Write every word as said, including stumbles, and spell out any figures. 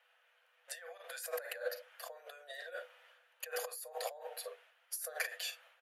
dix route de Saint-Agathe, trente-deux mille quatre cent trente Saint-Cricq.